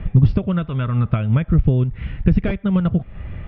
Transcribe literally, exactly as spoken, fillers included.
Gusto ko na to, meron na tayong microphone. Kasi kahit naman ako